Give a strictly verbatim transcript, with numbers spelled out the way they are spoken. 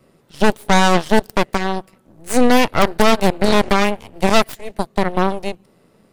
Jeux de fer, jeux de pétanque, dîner hot dog et blé bank gratuit pour tout le monde.